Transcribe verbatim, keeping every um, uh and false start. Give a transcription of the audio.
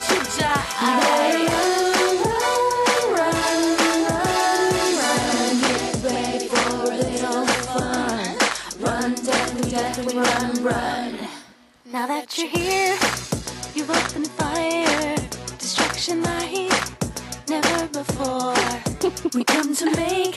Run, run. Now that you're here, you've opened fire. Destruction like never before. We come to make